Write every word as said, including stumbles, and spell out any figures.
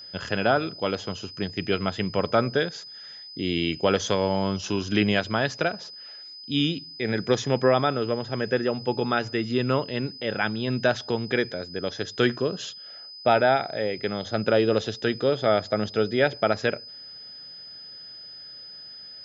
en general, cuáles son sus principios más importantes y cuáles son sus líneas maestras. Y en el próximo programa nos vamos a meter ya un poco más de lleno en herramientas concretas de los estoicos para eh, que nos han traído los estoicos hasta nuestros días para ser